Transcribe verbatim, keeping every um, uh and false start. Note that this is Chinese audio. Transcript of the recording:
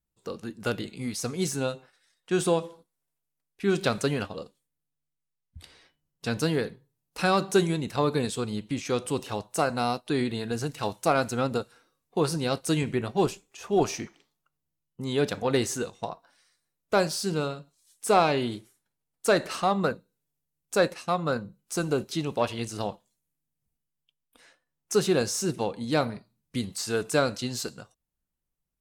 的的领域。什么意思呢？就是说，譬如讲增援好了，讲增援，他要增援你，他会跟你说你必须要做挑战啊，对于你的人生挑战啊，怎么样的，或者是你要增援别人，或许或许你也有讲过类似的话，但是呢，在在他们在他们真的进入保险业之后，这些人是否一样秉持了这样的精神呢？